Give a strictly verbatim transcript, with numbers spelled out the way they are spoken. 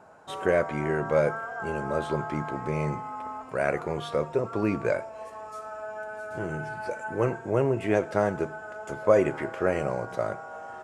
Scrappy here about, you know, Muslim people being radical and stuff. Don't believe that. When when would you have time to, to fight if you're praying all the time?